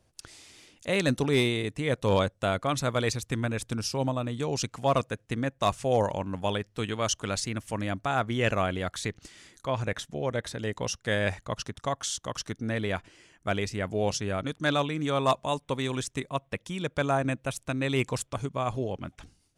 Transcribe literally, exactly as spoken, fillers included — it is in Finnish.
Eilen tuli tietoa, että kansainvälisesti menestynyt suomalainen jousikvartetti Metaphor on valittu Jyväskylä Sinfonian päävierailijaksi kahdeksi vuodeksi, eli koskee kaksikymmentäkaksi kaksikymmentäneljä välisiä vuosia. Nyt meillä on linjoilla alttoviulisti Atte Kilpeläinen tästä nelikosta. Hyvää huomenta.